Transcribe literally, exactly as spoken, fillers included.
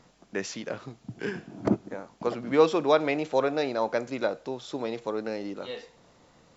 that's it ah. Yeah, cause we also don't want many foreigner in our country lah. Too so many foreigner already lah.